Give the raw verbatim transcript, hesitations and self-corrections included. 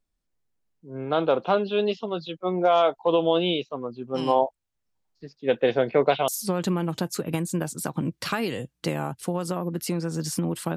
うんなんだろう、単純にその自分が子供にその自分 Mhm. の知識だったり、その教科書 Sollte man noch dazu ergänzen, das ist auch ein Teil der Vorsorge beziehungsweise des Notfall